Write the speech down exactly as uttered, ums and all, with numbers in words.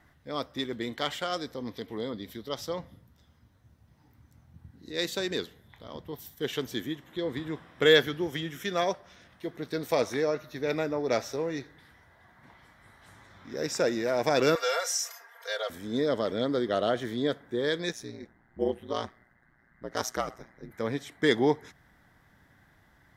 É uma telha bem encaixada, então não tem problema de infiltração. E é isso aí mesmo. Tá? Eu estou fechando esse vídeo porque é um vídeo prévio do vídeo final que eu pretendo fazer a hora que estiver na inauguração. E, e é isso aí. A varanda antes, era, vinha, a varanda de garagem vinha até nesse ponto da, da cascata. Então a gente pegou...